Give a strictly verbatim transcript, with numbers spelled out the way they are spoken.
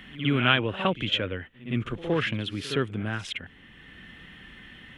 You and I will help each other in proportion as we serve the Master.